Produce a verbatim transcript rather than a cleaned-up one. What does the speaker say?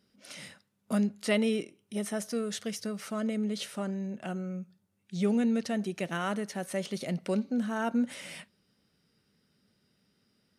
Und Jenny, jetzt hast du, sprichst du vornehmlich von ähm, jungen Müttern, die gerade tatsächlich entbunden haben.